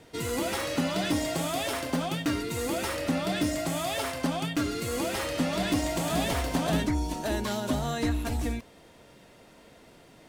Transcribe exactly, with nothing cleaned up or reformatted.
انا رايح